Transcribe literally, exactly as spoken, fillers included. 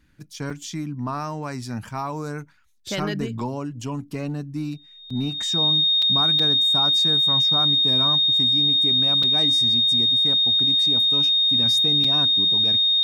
Churchill, Mao, Eisenhower, Charles de Gaulle, John Kennedy, Nixon, Margaret Thatcher, François Mitterrand, που είχε γίνει και μια μεγάλη συζήτηση γιατί είχε αποκρύψει αυτός την ασθένειά του, τον καρκίνο.